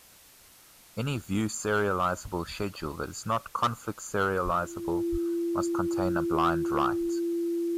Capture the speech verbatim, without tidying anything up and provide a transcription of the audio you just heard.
Any view serializable schedule that is not conflict serializable must contain a blind write.